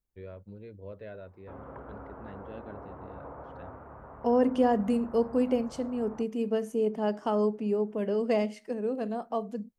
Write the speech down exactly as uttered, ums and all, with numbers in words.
रहे हो आप, मुझे बहुत याद आती है यार, अपन कितना एंजॉय करते थे यार उस टाइम। और क्या दिन, और कोई टेंशन नहीं होती थी, बस ये था खाओ पियो पढ़ो ऐश करो, है ना। अब